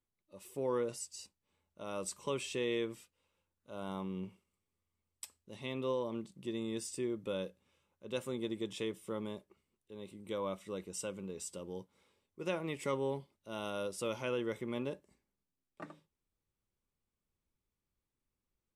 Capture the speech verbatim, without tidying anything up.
a forest. Uh, it's close shave. Um, the handle I'm getting used to, but I definitely get a good shave from it, and it can go after like a seven day stubble without any trouble. Uh, so I highly recommend it.